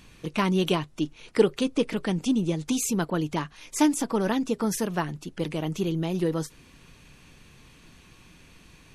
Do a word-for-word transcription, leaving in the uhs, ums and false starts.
Per cani e gatti, crocchette e croccantini di altissima qualità, senza coloranti e conservanti, per garantire il meglio ai vostri